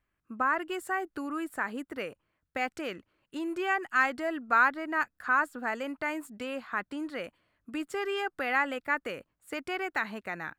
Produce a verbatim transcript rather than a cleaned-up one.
ᱵᱟᱨᱜᱮᱥᱟᱭ ᱛᱩᱨᱩᱭ ᱥᱟᱹᱦᱤᱛ ᱨᱮ ᱯᱮᱴᱮᱞ ᱤᱱᱰᱤᱭᱟᱱ ᱟᱭᱰᱚᱞ ᱵᱟᱨ ᱨᱮᱱᱟᱜ ᱠᱷᱟᱥ ᱵᱷᱮᱞᱮᱱᱴᱟᱭᱤᱱᱥ ᱰᱮ ᱦᱟᱹᱴᱤᱧ ᱨᱮ ᱵᱤᱪᱟᱹᱨᱤᱭᱟᱹ ᱯᱮᱲᱟ ᱞᱮᱠᱟᱛᱮ ᱥᱮᱴᱮᱨᱮ ᱛᱟᱦᱮᱸ ᱠᱟᱱᱟ ᱾